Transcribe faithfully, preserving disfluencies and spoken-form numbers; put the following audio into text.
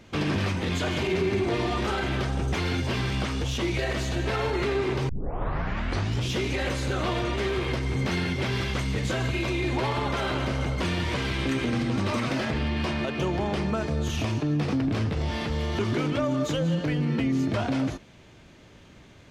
It's a new woman. She gets to know you. She gets to know you. It's a new woman. I don't want much. The good Lord says beneath my